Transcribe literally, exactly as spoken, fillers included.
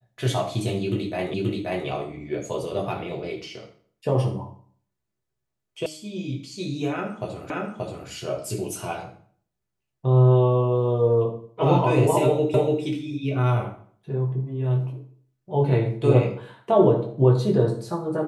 至少提前一个礼拜，一个礼拜你要预约，否则的话没有位置。叫什么 ？P P E R 好像是，好像是自助餐。呃，啊，对 ，C O O P P E R，C O P P E R，OK， 对。但我我记得上次在